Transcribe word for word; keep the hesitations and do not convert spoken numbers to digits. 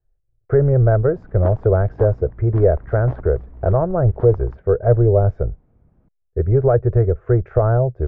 Premium members can also access a P D F transcript and online quizzes for every lesson. If you'd like to take a free trial to